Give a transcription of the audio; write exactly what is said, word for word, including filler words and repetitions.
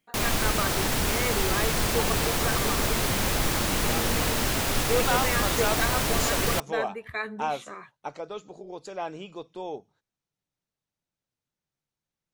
אז הקדוש ברוך הוא רוצה להנהיג אותו